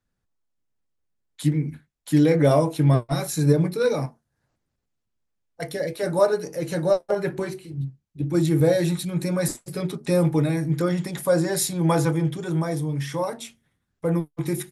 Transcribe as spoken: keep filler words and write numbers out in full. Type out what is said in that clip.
Que, que legal, que massa, essa ideia é muito legal. É que, é que agora, é que agora depois que depois de velho, a gente não tem mais tanto tempo, né? Então a gente tem que fazer assim umas aventuras mais one shot para não ter